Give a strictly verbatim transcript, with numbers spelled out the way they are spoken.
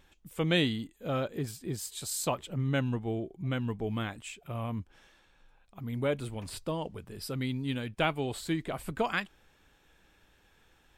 for me, uh, is is just such a memorable, memorable match. Um, I mean, where does one start with this? I mean, you know, Davor Suker. I forgot. Actually,